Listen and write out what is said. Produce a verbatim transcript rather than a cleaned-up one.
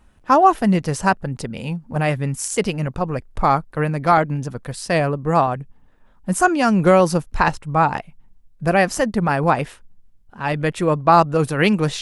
How often it has happened to me, when I have been sitting in a public park or in the gardens of a castle abroad, and some young girls have passed by, that I have said to my wife, "I bet you a bob those are English